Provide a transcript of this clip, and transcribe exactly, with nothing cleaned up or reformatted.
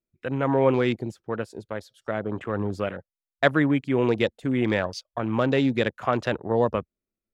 The number one way you can support us is by subscribing to our newsletter. Every week, you only get two emails. On Monday, you get a content roll-up of